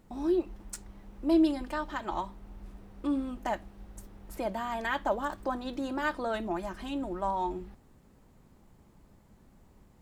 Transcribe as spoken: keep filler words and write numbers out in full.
โอ้ยไม่มีเงิน เก้าพัน หรออืมแต่เสียดายนะแต่ว่าตัวนี้ดีมากเลยหมออยากให้หนูลอง